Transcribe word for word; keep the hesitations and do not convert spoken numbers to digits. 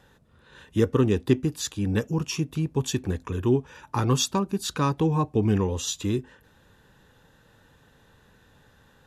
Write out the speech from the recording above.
Je pro ně typický neurčitý pocit neklidu a nostalgická touha po minulosti,